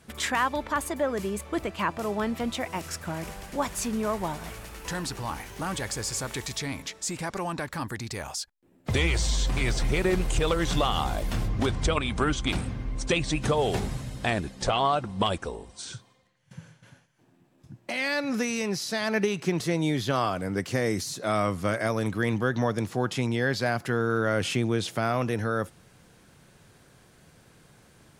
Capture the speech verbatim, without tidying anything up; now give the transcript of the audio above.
Travel possibilities with the Capital One Venture X card. What's in your wallet? Terms apply. Lounge access is subject to change. See Capital One dot com for details. This is Hidden Killers Live with Tony Bruschi, Stacey Cole, and Todd Michaels. And the insanity continues on in the case of uh, Ellen Greenberg more than fourteen years after uh, she was found in her